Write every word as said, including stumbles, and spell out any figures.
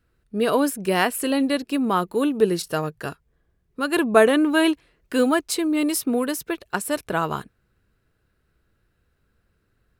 مےٚ اوس gas cylinder کہ معقول بلٕچ توقع، مگر بڑن وٲلۍ قیمت چھ میٲنس موڈس پیٹھ اثر تراوان۔